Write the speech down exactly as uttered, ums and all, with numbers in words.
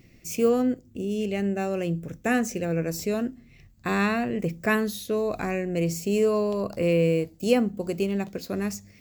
y le han dado la importancia y la valoración al descanso, al merecido eh, tiempo que tienen las personas